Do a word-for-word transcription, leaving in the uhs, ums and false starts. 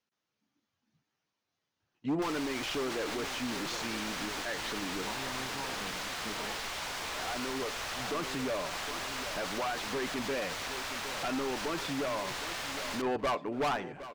You want to make sure that what you receive is actually what. I know a bunch of y'all have watched Breaking Bad. I know a bunch of y'all know about The Wire.